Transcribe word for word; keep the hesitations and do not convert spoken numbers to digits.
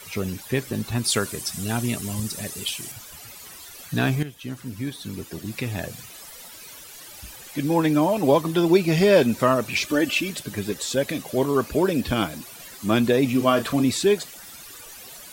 joining Fifth and Tenth Circuits, Navient loans at issue. Now here's Jim from Houston with the week ahead. Good morning all, and welcome to the week ahead, and fire up your spreadsheets because it's second quarter reporting time. Monday, July twenty-sixth.